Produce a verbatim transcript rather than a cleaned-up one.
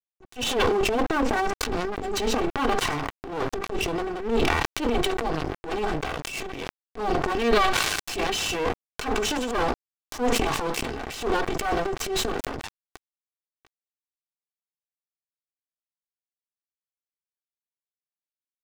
就是我觉得办法可能能节省半台，我就可以觉得那么密了，这点就跟我们国内很大的区别。我们国内的甜食，它不是这种齁甜齁甜的，是我比较能够接受的状态。